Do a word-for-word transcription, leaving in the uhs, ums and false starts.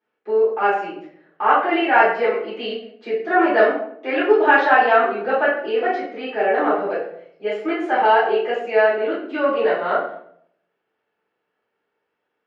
आसीत्। आकळिराज्यम् इति चित्रमिदं तेलुगुभाषायां युगपत् एव चित्रीकरणम् अभवत्, यस्मिन् सः एकस्य निरुद्योगिनः